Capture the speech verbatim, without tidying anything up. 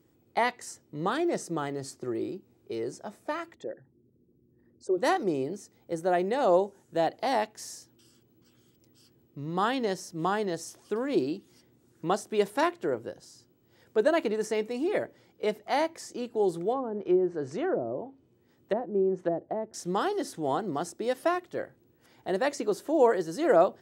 x minus minus three is a factor. So what that means is that I know that x minus minus three must be a factor of this. But then I can do the same thing here. If x equals one is a zero, that means that x minus one must be a factor. And if x equals four is a zero,